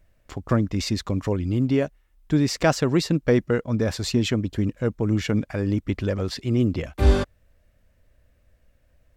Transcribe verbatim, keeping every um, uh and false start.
for Chronic Disease Control in India to discuss a recent paper on the association between air pollution and lipid levels in India.